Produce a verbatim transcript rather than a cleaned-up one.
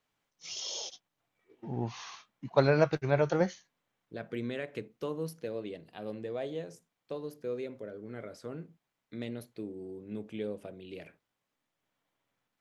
Uf. ¿Y cuál era la primera otra vez? La primera, que todos te odian. A donde vayas, todos te odian por alguna razón, menos tu núcleo familiar.